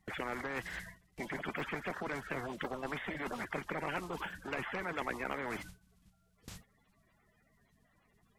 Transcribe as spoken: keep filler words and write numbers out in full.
Personal de Instituto de Ciencias Forenses junto con Homicidio van a estar trabajando la escena en la mañana de hoy.